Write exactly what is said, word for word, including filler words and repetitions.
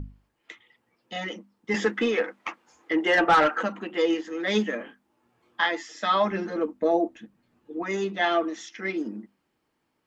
and it disappeared. And then about a couple of days later, I saw the little boat way down the stream.